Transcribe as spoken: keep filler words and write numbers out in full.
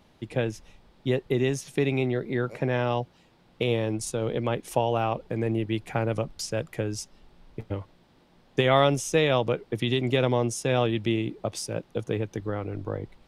because it, it is fitting in your ear canal, and so it might fall out, and then you'd be kind of upset because, you know, they are on sale, but if you didn't get them on sale, you'd be upset if they hit the ground and break.